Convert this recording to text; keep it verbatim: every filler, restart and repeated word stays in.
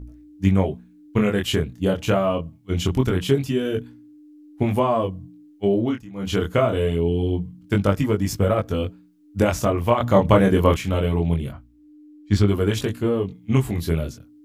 din nou, până recent. Iar ce a început recent e cumva o ultimă încercare, o tentativă disperată de a salva campania de vaccinare în România. Și se dovedește că nu funcționează.